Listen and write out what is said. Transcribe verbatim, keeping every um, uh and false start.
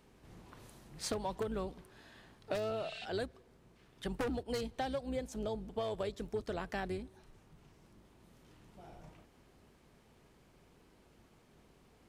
សូមអរគុណលោកអឺឥឡូវចំពោះមុខនេះតើលោកមានសំណូមពរអ្វីចំពោះតុលាការទេ